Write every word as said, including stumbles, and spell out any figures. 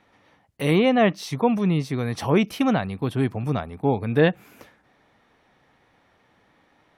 에이엔알 직원분이시거든요. 저희 팀은 아니고 저희 본부는 아니고 근데